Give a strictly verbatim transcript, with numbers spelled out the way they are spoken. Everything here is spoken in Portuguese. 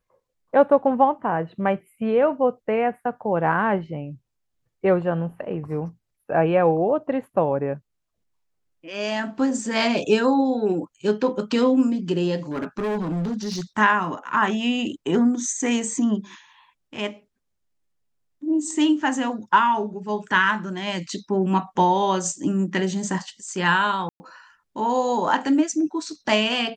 Eu tô com vontade, mas se eu vou ter essa coragem, eu já não sei, viu? Aí é outra história. É, pois é, eu eu tô que eu migrei agora pro ramo do digital, aí eu não sei assim, é, pensei em fazer al- algo voltado, né, tipo uma pós em inteligência artificial ou até mesmo um curso técnico